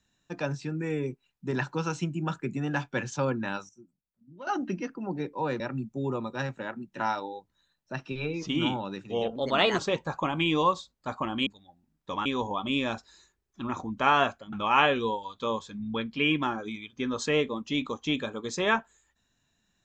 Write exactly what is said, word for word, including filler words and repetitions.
una canción de, de las cosas íntimas que tienen las personas. Bueno, te quedas como que, oye, fregar mi puro, me acabas de fregar mi trago. ¿Sabes qué? Sí, No, o, o definitivamente por ahí, no sé, nada. estás con amigos, estás con amigos, como toma amigos o amigas, en una juntada, están dando algo, todos en un buen clima, divirtiéndose con chicos, chicas, lo que sea,